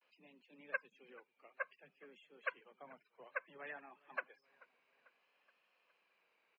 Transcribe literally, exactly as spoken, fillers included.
いちねん中にがつじゅうよっか、北九州市若松区は岩屋の浜です。